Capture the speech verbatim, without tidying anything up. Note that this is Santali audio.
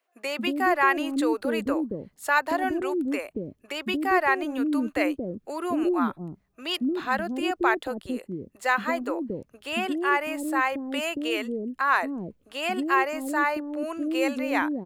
ᱫᱮᱵᱤᱠᱟ ᱨᱟᱱᱤ ᱪᱳᱣᱫᱷᱩᱨᱤ ᱫᱚ ᱥᱟᱫᱷᱟᱨᱚᱱ ᱨᱩᱯᱛᱮ ᱫᱮᱵᱤᱠᱟ ᱨᱟᱱᱤ ᱧᱩᱛᱩᱢ ᱛᱮᱭ ᱩᱨᱩᱢᱚᱜᱼᱟ, ᱢᱤᱫ ᱵᱷᱟᱨᱚᱛᱤᱭᱚ ᱯᱟᱴᱷᱚᱠᱤᱭᱟᱹ ᱡᱟᱦᱟᱸᱭ ᱫᱚ ᱜᱮᱞ ᱟᱨᱮ ᱥᱟᱭ ᱯᱮ ᱜᱮᱞ ᱟᱨ ᱜᱮᱞ ᱟᱨᱮ ᱥᱟᱭ ᱯᱩᱱ ᱜᱮᱞ ᱨᱮᱭᱟᱜ